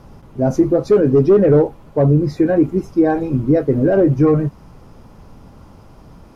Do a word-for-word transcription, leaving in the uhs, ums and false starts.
La situazione degenerò quando i missionari cristiani inviati nella regione